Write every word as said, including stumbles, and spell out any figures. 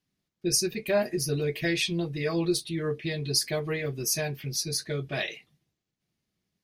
Pacifica is the location of the oldest European discovery of the San Francisco Bay.